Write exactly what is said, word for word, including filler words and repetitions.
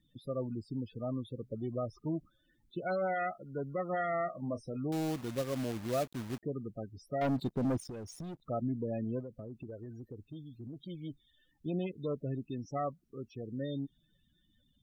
سره ولسي مشرانو سره په دې بحث کوو چې د دغه مسلو د دغه موضوعاتو ذکر د پاکستان چې کومه سیاسي قامي بیانیه ده په هغې کې د هغې ذکر کېږي که نه کېږي. یعنې د تحریک انصاف چیرمین